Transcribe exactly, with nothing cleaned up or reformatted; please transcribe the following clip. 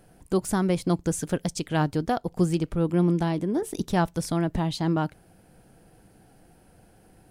doksan beş nokta sıfır Açık Radyo'da Okul Zili programındaydınız. İki hafta sonra Perşembe akşamı